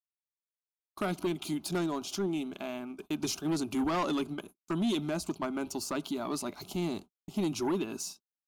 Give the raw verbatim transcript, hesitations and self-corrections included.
Crash Bandicoot tonight on stream, and it, the stream doesn't do well. It like for me, it messed with my mental psyche. I was like, I can't, I can't enjoy this.